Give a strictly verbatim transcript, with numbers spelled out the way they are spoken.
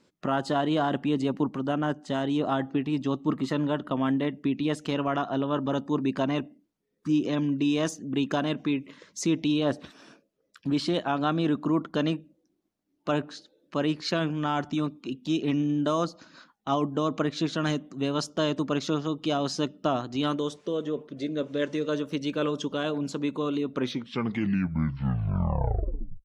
प्राचार्य आरपीए जयपुर, प्रधानाचार्य RPT Jodhpur Kishangarh, commandant PTS Kherwara Alwar Bharatpur Bikaner, पीएमडीएस Bikaner PCTS. विषय आगामी रिक्रूट कनिक परीक्षणार्थियों की इंडोर आउटडोर प्रशिक्षण हेतु व्यवस्था हेतु प्रशिक्षकों की आवश्यकता। जी हाँ दोस्तों, जो जिन अभ्यर्थियों का जो फिजिकल हो चुका है उन सभी को लिए प्रशिक्षण के लिए